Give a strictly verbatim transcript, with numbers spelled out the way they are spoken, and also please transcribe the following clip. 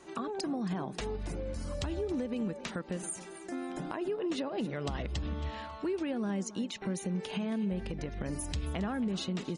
optimal health. Are you living with purpose? Are you enjoying your life? We realize each person can make a difference, and our mission is